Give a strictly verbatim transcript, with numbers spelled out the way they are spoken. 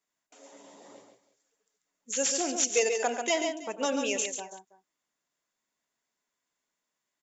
Засунь себе этот контент в одно место.